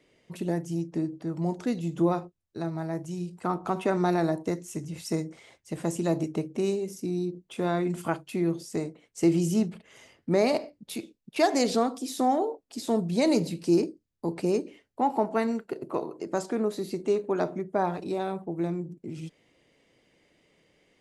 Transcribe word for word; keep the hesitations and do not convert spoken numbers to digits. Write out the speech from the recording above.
tu l'as dit, de, de montrer du doigt la maladie. Quand, quand tu as mal à la tête, c'est, c'est, c'est facile à détecter. Si tu as une fracture, c'est, c'est visible. Mais tu, tu as des gens qui sont, qui sont bien éduqués, OK? Qu'on comprenne, que, parce que nos sociétés, pour la plupart, il y a un problème